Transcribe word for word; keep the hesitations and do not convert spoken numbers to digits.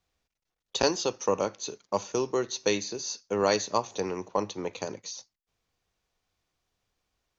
Tensor products of Hilbert spaces arise often in quantum mechanics.